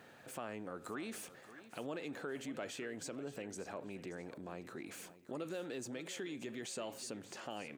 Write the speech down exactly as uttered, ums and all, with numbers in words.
Identifying our grief, I want to encourage you by sharing some of the things that helped me during my grief. One of them is make sure you give yourself some time.